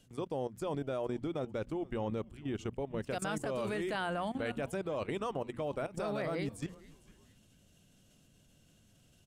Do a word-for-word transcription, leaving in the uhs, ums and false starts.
Nous autres, on, on, est dans, on est deux dans le bateau, puis on a pris, je sais pas moi, quatre cinq dorés. Commence à trouver le temps long. Ben, quatre cinq dorés. Non, mais on est contents, ah, en ouais. avant midi.